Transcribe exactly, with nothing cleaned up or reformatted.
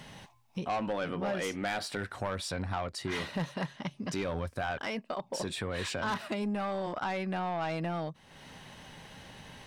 Unbelievable. A master course in how to deal with that I know. situation. I know, I know, I know.